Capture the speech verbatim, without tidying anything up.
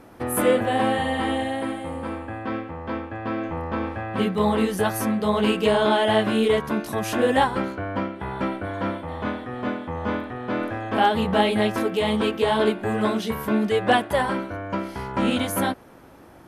sévère. Les banlieusards sont dans les gares, à la Villette on tranche le lard. Paris by night regagne les gares, les boulangers font des bâtards. Il est cinq